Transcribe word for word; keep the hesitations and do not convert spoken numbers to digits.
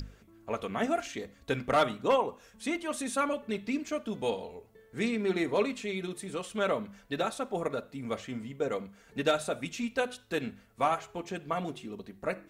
Ale to najhoršie, ten pravý gól, cítil si samotný tým, čo tu bol. Vy, milí voliči idúci so Smerom, nedá sa pohrdať tým vašim výberom. Nedá sa vyčítať ten váš počet mamutí, lebo tí pred,